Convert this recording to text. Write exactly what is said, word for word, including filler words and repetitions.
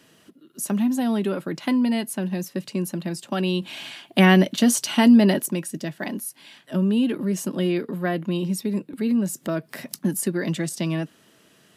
Sometimes I only do it for ten minutes, sometimes fifteen, sometimes twenty, and just ten minutes makes a difference. Omid recently read me, he's reading reading this book that's super interesting, and